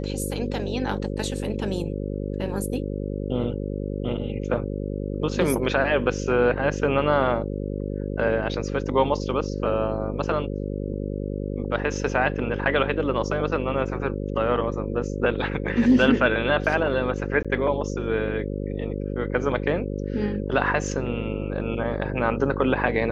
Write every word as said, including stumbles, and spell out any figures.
تحس انت مين او تكتشف انت مين. فاهم قصدي؟ امم امم فاهم. بصي بس مش عارف، بس حاسس ان انا آه، عشان سافرت جوه مصر بس، فمثلا بحس ساعات ان الحاجه الوحيده اللي ناقصاني مثلا ان انا اسافر بطياره مثلا، بس ده ال- ده الفرق. ان انا فعلا لما سافرت جوه مصر آه، يعني في كذا مكان، مم. لا حاسس ان ان احنا عندنا كل حاجه هنا.